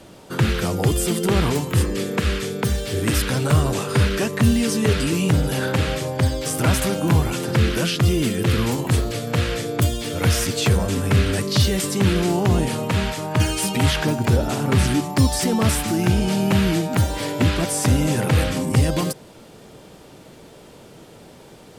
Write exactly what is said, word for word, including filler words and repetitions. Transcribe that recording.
Колодцев дворок, весь в канавах, как лезвие длинных. Здравствуй, город, дождей и ветров, рассеченный на части невою. Спишь, когда разведут все мосты, и под серым небом